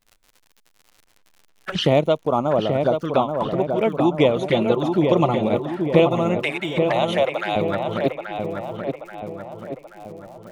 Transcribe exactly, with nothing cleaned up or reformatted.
शहर था पुराना वाला, शहर था पुराना वाला, तो वो पूरा डूब गया उसके अंदर, उसके ऊपर बना हुआ है। फिर अब उन्होंने टिहरी नया शहर बनाया हुआ है।